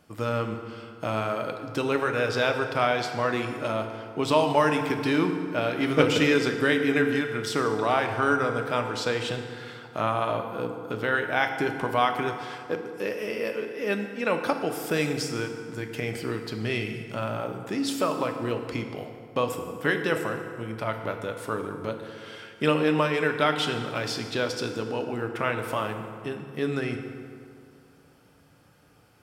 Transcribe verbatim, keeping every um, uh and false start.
them uh, delivered as advertised. Marty uh, was all Marty could do, uh, even though she is a great interview to sort of ride herd on the conversation. Uh, a, a very active, provocative, and you know, a couple things that, that came through to me. Uh, these felt like real people, both of them. Very different. We can talk about that further. But you know, in my introduction, I suggested that what we were trying to find in, in the